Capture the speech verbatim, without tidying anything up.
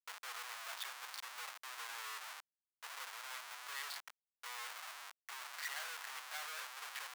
por la inundación del siglo veintiuno y del dos mil veintitrés, eh, que se ha decretado en muchos